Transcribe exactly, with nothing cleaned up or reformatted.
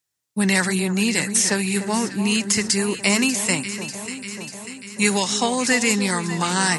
whenever you need it, so you won't need to do anything. You will hold it in your mind.